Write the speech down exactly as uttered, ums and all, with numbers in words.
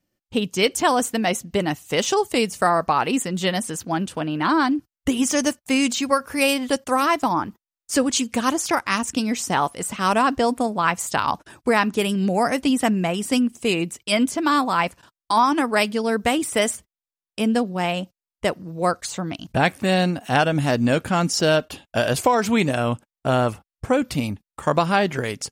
He did tell us the most beneficial foods for our bodies in Genesis one twenty-nine. These are the foods you were created to thrive on. So what you've got to start asking yourself is, how do I build the lifestyle where I'm getting more of these amazing foods into my life on a regular basis in the way that works for me? Back then, Adam had no concept, uh, as far as we know, of protein, carbohydrates,